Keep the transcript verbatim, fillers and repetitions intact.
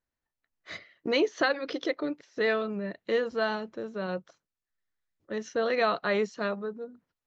Nem sabe o que que aconteceu, né? Exato, exato. Mas foi legal. Aí sábado.